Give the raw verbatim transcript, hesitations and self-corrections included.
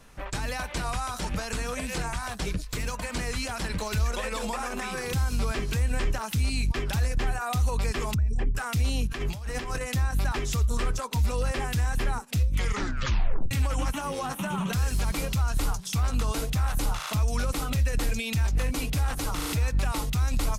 Dale hasta abajo, perreo infragante. Quiero que me digas el color de los monos navegando en pleno así. Dale para abajo que eso me gusta a mí. More morenaza, yo tu rocho con flow de la NASA. Primo el WhatsApp, WhatsApp. Lanza, ¿qué pasa? Yo ando de casa. Fabulosamente terminaste en mi casa. Esta banca,